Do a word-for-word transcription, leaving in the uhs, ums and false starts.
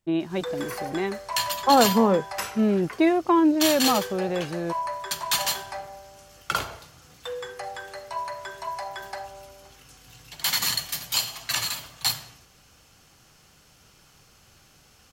に入ったんですよね。はいはい。うん、っていう感じで、まあそれでずっと